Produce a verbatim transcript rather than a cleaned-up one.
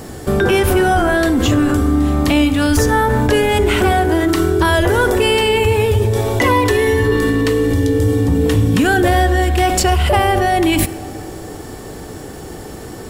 If you're untrue, angels up in heaven are looking at you. You'll never get to heaven if